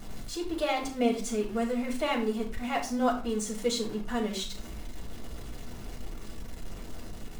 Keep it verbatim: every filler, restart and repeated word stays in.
She began to meditate whether her family had perhaps not been sufficiently punished.